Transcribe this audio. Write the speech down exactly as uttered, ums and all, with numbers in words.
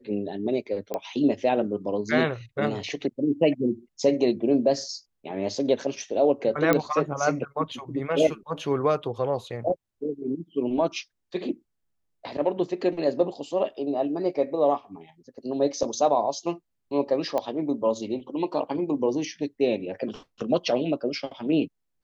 ان المانيا كانت رحيمه فعلا بالبرازيل، فعلا انها فعلا الشوط الثاني سجل سجل الجولين بس، يعني هي سجل خمس الشوط الاول كانت تقدر لعبوا خلاص على قد تسجل الماتش وبيمشوا الماتش والوقت وخلاص يعني. نص الماتش. فكره احنا برضو فكره من اسباب الخساره ان المانيا كانت بلا رحمه، يعني فكره ان هم يكسبوا سبعه اصلا هم ما كانوش رحمين بالبرازيل، يمكن هم كانوا رحمين بالبرازيل الشوط الثاني، لكن في الماتش عموما ما كانوش رحمين.